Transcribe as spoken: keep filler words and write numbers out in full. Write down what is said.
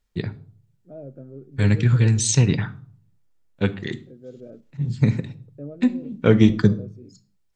Ya. Ah, tampoco, Pero yo no creo quiero que jugar en sí, serio. Ok. es verdad. Démosle Ok, otra con- así.